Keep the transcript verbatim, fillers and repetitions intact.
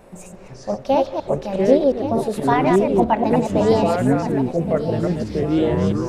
¿Por qué? Porque allí con sus pares comparten experiencias.